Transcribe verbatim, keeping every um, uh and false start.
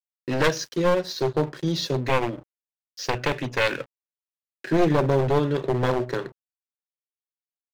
Laskia se replie sur Gao, sa capitale, puis l'abandonne aux Marocains.